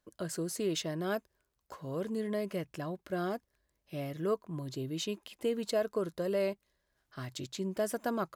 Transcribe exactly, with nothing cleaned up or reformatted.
असोसिएशनांत खर निर्णय घेतल्या उपरांत हेर लोक म्हजेविशीं कितें विचार करतले हाची चिंता जाता म्हाका.